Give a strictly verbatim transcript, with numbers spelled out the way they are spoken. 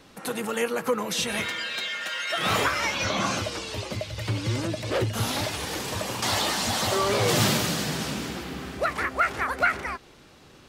di volerla conoscere.